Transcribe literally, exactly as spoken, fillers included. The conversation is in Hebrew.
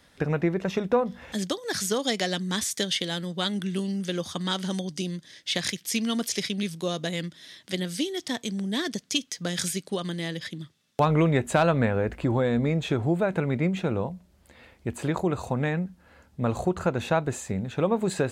אלטרנטיבית לשלטון. אז בואו נחזור רגע למאסטר שלנו, וואנג לון ולוחמיו המורדים, שהחיצים לא מצליחים לפגוע בהם, ונבין את האמונה הדתית בה החזיקו אמני הלחימה. וואנג לון יצא למרד כי הוא האמין שהוא והתלמידים שלו יצליחו לכונן מלכות חדשה בסין, שלא מבוססת